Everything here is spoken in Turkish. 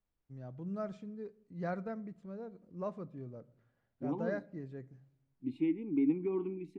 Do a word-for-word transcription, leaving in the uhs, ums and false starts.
Ya bunlar şimdi yerden bitmeler laf atıyorlar. Ya Yo, dayak yiyecek. bir şey diyeyim mi? Benim gördüğüm lise